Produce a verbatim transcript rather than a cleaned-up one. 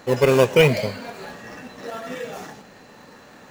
Sobre los treinta.